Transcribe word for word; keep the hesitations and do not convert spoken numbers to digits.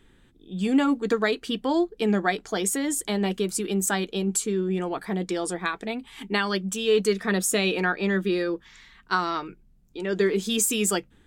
you know the right people in the right places, and that gives you insight into, you know, what kind of deals are happening. Now, like D A did kind of say in our interview, um, you know, there he sees like